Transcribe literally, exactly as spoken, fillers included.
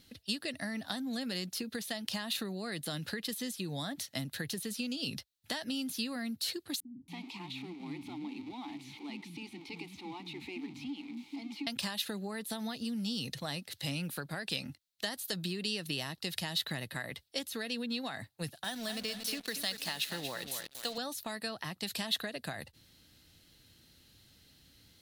You can earn unlimited two percent cash rewards on purchases you want and purchases you need. That means you earn two percent cash rewards on what you want, like season tickets to watch your favorite team, and two percent cash rewards on what you need, like paying for parking. That's the beauty of the Active Cash credit card. It's ready when you are with unlimited, unlimited two percent cash, cash rewards. rewards. The Wells Fargo Active Cash credit card.